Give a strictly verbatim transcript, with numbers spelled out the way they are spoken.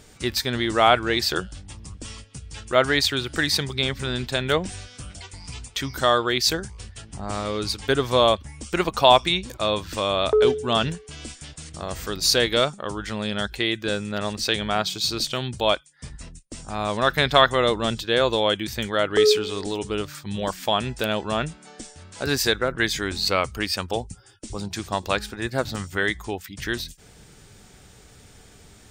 it's going to be Rod Racer. Rod Racer is a pretty simple game for the Nintendo. Two-car racer. Uh, it was a bit of a bit of a copy of uh, Outrun uh, for the Sega, originally an arcade and then on the Sega Master System. But uh, we're not going to talk about Outrun today, although I do think Rod Racer is a little bit of more fun than Outrun. As I said, Rod Racer is uh, pretty simple. It wasn't too complex, but it did have some very cool features.